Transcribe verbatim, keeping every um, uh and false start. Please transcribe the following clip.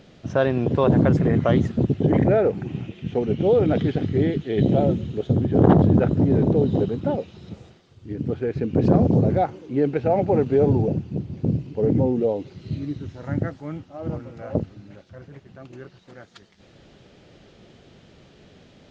pasar en todas las cárceles del país. Sí, claro, sobre todo en aquellas que eh, están, los servicios ya tienen todo implementado. Y entonces empezamos por acá, y empezamos por el primer lugar, por el módulo once. Y listo, se arranca con, con la, las cárceles que están cubiertas por A C E.